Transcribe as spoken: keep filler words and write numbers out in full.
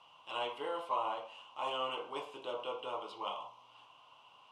and I verify I own it with the www as well.